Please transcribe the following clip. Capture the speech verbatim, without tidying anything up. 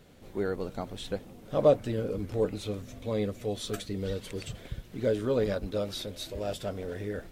we were able to accomplish today. How about the importance of playing a full sixty minutes, which you guys really hadn't done since the last time you were here?